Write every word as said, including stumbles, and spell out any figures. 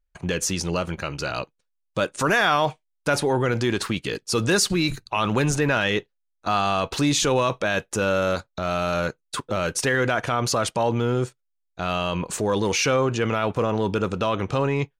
that season eleven comes out. But for now, that's what we're going to do to tweak it. So this week on Wednesday night, uh, please show up at uh, uh, uh, stereo dot com slash bald move um, for a little show. Jim and I will put on a little bit of a dog and pony.